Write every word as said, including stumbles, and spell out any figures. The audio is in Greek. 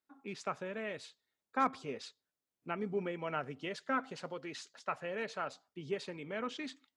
οι σταθερές, κάποιες, να μην πούμε οι μοναδικές, κάποιες από τις σταθερές σας πηγές ενημέρωσης